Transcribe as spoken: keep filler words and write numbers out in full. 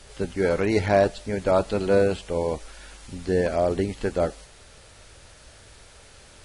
that you already had new data list, or there are links that are